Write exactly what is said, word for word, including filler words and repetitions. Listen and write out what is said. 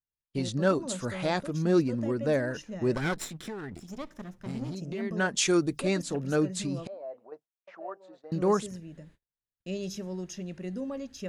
His notes for half a million were there without security, and he dared not show the canceled notes he had with Schwartz's endorsement.